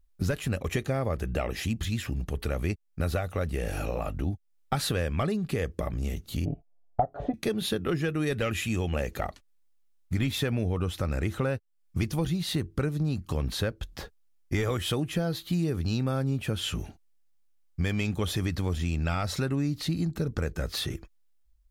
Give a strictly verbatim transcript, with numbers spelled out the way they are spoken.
začne očekávat další přísun potravy na základě hladu a své malinké paměti a křikem se dožaduje dalšího mléka. Když se mu ho dostane rychle, vytvoří si první koncept, jehož součástí je vnímání času. Miminko si vytvoří následující interpretaci.